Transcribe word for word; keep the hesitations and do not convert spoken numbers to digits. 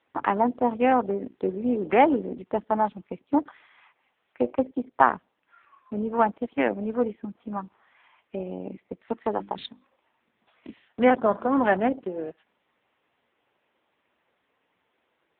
à l'intérieur de, de lui ou d'elle, du personnage en question, qu'est-ce qui se passe au niveau intérieur, au niveau des sentiments. Et c'est très très attachant. Mais à t'entendre, Annette, euh,